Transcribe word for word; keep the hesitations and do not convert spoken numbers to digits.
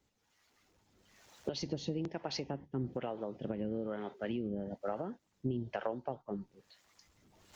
La situació d'incapacitat temporal del treballador durant el període de prova n'interromp el còmput.